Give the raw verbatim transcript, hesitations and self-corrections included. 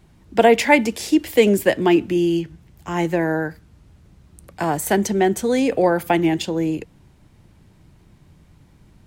But I tried to keep things that might be either uh, sentimentally or financially